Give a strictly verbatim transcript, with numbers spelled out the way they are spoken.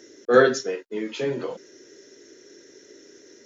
Birds make new jingle.